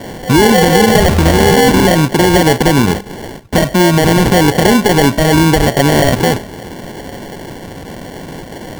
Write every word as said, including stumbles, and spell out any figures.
y hoy devuelve la finalidad y la entrega de premios. Katy Moreneja, el gerente del Paralinder La Canela de Arroz.